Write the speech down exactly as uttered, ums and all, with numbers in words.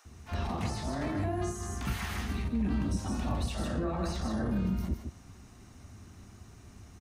Pop star, I guess? No, it's not pop star, rock star.